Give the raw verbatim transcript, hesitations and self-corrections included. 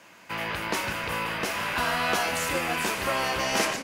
I'm still